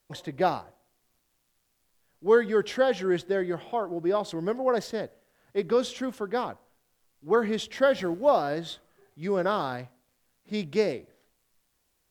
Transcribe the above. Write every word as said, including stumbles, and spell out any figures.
to God. Where your treasure is, there your heart will be also. Remember what I said. It goes true for God. Where His treasure was, you and I, He gave.